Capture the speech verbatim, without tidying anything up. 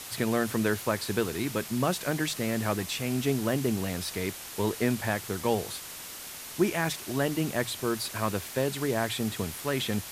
can learn from their flexibility, but must understand how the changing lending landscape will impact their goals. We asked lending experts how the Fed's reaction to inflation